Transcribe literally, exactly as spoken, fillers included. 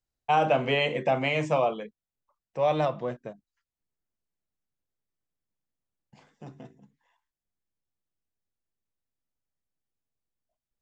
Ah, también, también esa vale. Todas las apuestas.